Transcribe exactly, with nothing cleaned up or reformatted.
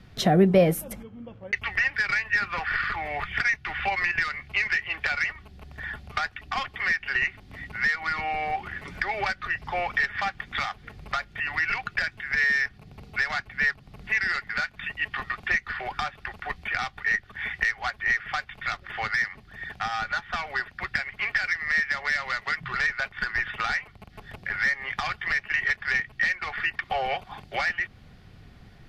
Cherry Best. To gain the ranges of uh, three to four million in the interim, but ultimately they will do what we call a fat trap. But we looked at the the what the period that it would take for us to put up a, a what a fat trap for them. Uh, that's how we've put an interim measure where we are going to lay that service line, and then ultimately at the end of it all, while it